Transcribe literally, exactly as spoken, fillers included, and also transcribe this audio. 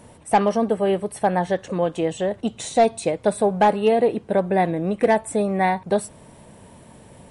Samorządu Województwa na rzecz Młodzieży. I trzecie to są bariery i problemy migracyjne, dostępne